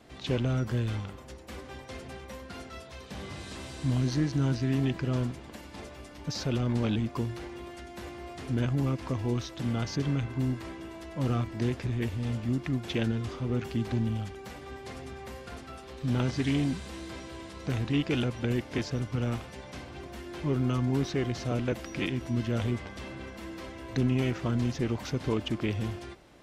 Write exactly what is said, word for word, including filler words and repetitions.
चला गया। मुअज़्ज़िज़ नाज़रीन इकराम, अस्सलामु अलैकुम। मैं हूं आपका होस्ट नासिर महबूब और आप देख रहे हैं यूट्यूब चैनल ख़बर की दुनिया। नाज़रीन, तहरीक लब्बैक के सरबराह और नामूस रिसालत के एक मुजाहिद दुनिया फ़ानी से रुखसत हो चुके हैं।